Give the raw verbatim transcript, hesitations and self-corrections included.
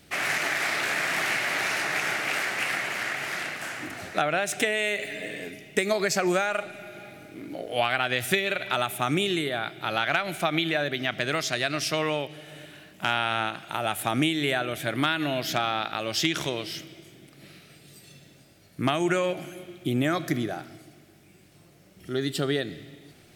La verdad es que tengo que saludar o agradecer a la familia, a la gran familia de Peñapedrosa, ya no solo a, a la familia, a los hermanos, a, a los hijos, Mauro y Neócrida. Lo he dicho bien.